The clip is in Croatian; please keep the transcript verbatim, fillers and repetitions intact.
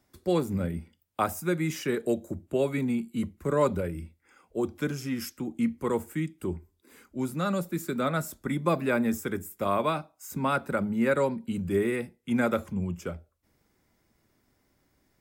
Spoznaj, a sve više o kupovini i prodaji, o tržištu i profitu. U znanosti se danas pribavljanje sredstava smatra mjerom ideje i nadahnuća.